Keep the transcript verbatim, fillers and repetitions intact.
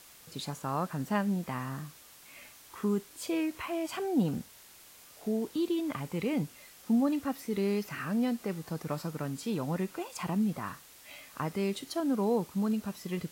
주셔서 감사합니다. 구칠팔삼 님, 고일인 아들은 굿모닝 팝스를 사 학년 때부터 들어서 그런지 영어를 꽤 잘합니다. 아들 추천으로 굿모닝 팝스를 듣고